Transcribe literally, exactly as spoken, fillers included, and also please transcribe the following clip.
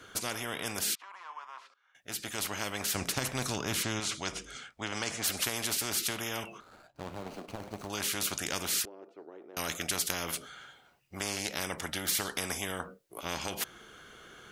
It's not here in the studio with us. It's because we're having some technical issues with, we've been making some changes to the studio, and we're having some technical issues with the other slots. So right now I can just have me and a producer in here. Uh, hopefully